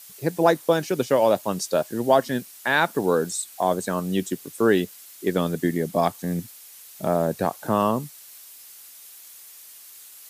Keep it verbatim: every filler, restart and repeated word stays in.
hit the like button, share the show, all that fun stuff. If you're watching it afterwards, obviously on YouTube for free, either on the beauty of boxing dot com